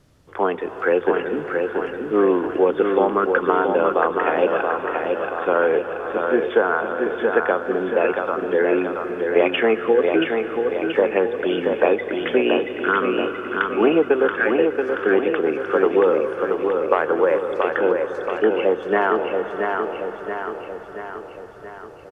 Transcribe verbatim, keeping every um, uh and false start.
Appointed president, president, who was a former commander of Al Qaeda. So this is, uh, this is a government based on very reactionary forces that has been basically um, um, rehabilitated politically for the world, for the world by the West, because it has now, has now, has now, has now.